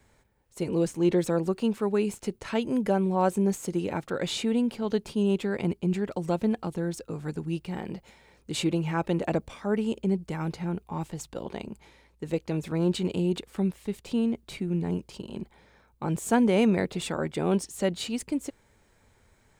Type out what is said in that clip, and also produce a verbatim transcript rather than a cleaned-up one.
Saint Louis leaders are looking for ways to tighten gun laws in the city after a shooting killed a teenager and injured eleven others over the weekend. The shooting happened at a party in a downtown office building. The victims range in age from fifteen to nineteen. On Sunday, Mayor Tashara Jones said she's considering